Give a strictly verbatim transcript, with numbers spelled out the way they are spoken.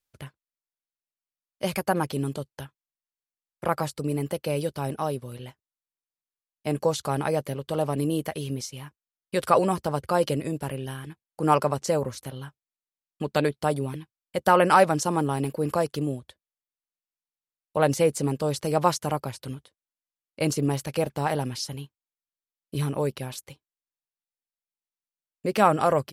Ehkä tämäkin on totta. Rakastuminen tekee jotain aivoille. En koskaan ajatellut olevani niitä ihmisiä, jotka unohtavat kaiken ympärillään, kun alkavat seurustella. Mutta nyt tajuan, että olen aivan samanlainen kuin kaikki muut. Olen seitsemäntoista ja vasta rakastunut. Ensimmäistä kertaa elämässäni. Ihan oikeasti. Mikä on Aroki?